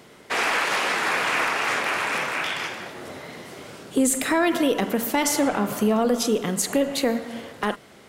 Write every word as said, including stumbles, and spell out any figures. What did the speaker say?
He is currently a Professor of Theology and Scripture at